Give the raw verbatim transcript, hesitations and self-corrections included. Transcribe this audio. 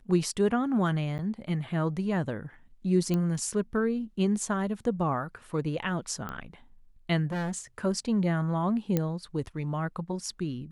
We stood on one end and held the other, using the slippery inside of the bark for the outside, and thus coasting down long hills with remarkable speed.